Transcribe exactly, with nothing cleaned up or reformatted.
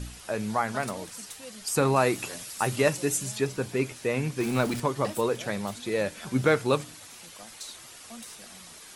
and Ryan Reynolds. So, like, I guess this is just a big thing that, you know, like we talked about Bullet Train last year. We both loved